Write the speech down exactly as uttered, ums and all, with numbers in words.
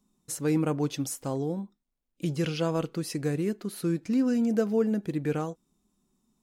своим рабочим столом и, держа во рту сигарету, суетливо и недовольно перебирал